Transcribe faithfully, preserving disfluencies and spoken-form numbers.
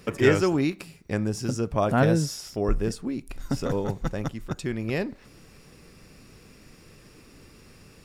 Let's is go. a week, and this is a podcast is... for this week. So thank you for tuning in.